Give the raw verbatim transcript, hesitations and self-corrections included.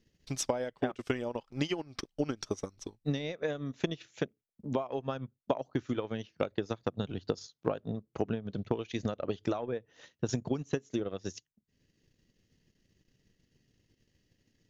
Ein Zweierquote ja. finde ich auch noch nie un uninteressant so. Nee, ähm, finde ich, find, war auch mein Bauchgefühl, auch wenn ich gerade gesagt habe, natürlich, dass Brighton Probleme mit dem Tore schießen hat, aber ich glaube, das sind grundsätzlich, oder was ist